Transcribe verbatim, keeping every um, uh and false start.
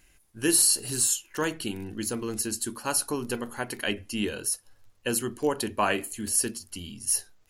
This has striking resemblances to classical democratic ideas, as reported by Thucydides.